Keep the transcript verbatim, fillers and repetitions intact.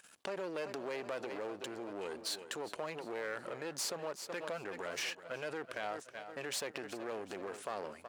Plato led the way by the road through the woods, to a point where, amid somewhat thick underbrush, another path intersected the road they were following.